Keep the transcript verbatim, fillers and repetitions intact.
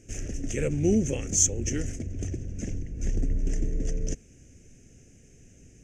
Get a move on, soldier.